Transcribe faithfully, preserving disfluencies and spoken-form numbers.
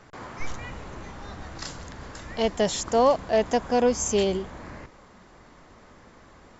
это что это карусель